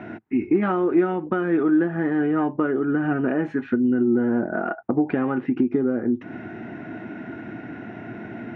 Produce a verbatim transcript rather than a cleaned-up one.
يا يابا يقول لها يابا يقول لها انا اسف ان ال- ابوكي عمل فيكي كده، انت